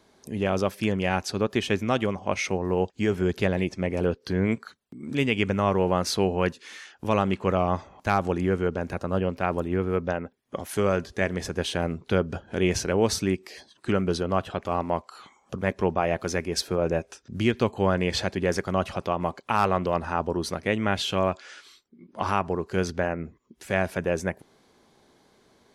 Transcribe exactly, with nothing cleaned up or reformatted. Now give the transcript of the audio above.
ugye az a film játszódott, és egy nagyon hasonló jövőt jelenít meg előttünk. Lényegében arról van szó, hogy valamikor a távoli jövőben, tehát a nagyon távoli jövőben a Föld természetesen több részre oszlik, különböző nagyhatalmak megpróbálják az egész Földet birtokolni, és hát ugye ezek a nagyhatalmak állandóan háborúznak egymással, a háború közben felfedeznek